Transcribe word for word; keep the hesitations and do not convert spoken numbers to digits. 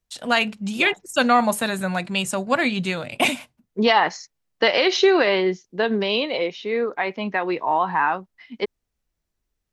Like, you're Yes. just a normal citizen like me, so what are you doing? Yes. The issue is the main issue I think that we all have